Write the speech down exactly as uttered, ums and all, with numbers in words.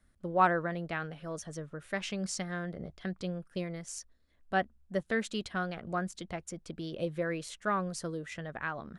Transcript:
The water running down the hills has a refreshing sound and a tempting clearness, but the thirsty tongue at once detects it to be a very strong solution of alum.